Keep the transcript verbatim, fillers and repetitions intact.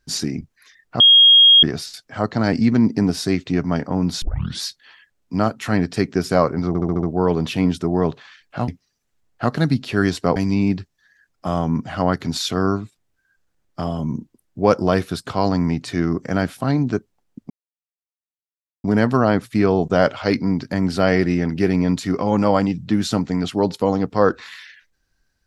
see. How serious? How can I, even in the safety of my own space, not trying to take this out into the world and change the world, how how can I be curious about what I need, um, how I can serve, um, what life is calling me to? And I find that whenever I feel that heightened anxiety and getting into, oh no, I need to do something, this world's falling apart,